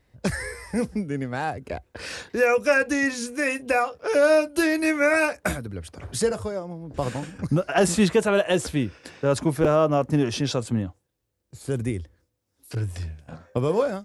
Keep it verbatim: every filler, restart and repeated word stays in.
اديني معاك يا غادي جديده اديني معاك دبل بشطر سير اخويا باردون اسفي كتعمل اسفي غتكون فيها نهار اثنين وعشرين شهر ثمانية سرديل سرديل ابا بويا